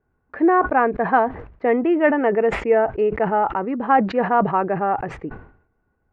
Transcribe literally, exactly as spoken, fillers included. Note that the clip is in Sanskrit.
लख्ना प्रान्तः चण्डीगढनगरस्य एकः अविभाज्यः भागः अस्ति।